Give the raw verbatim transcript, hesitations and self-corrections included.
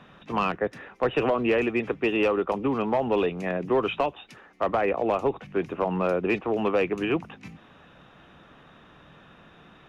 te maken. Wat je gewoon die hele winterperiode kan doen, een wandeling uh, door de stad, waarbij je alle hoogtepunten van uh, de winterwonderweken bezoekt.